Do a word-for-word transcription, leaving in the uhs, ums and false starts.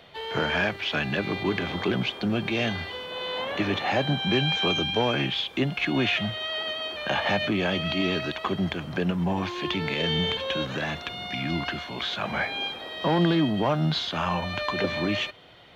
Perhaps I never would have glimpsed them again if it hadn't been for the boy's intuition, a happy idea that couldn't have been a more fitting end to that beautiful summer. Only one sound could have reached